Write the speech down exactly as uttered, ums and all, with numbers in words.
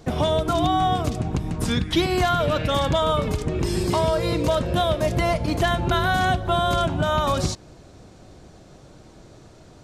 月夜とも追い求めていた幻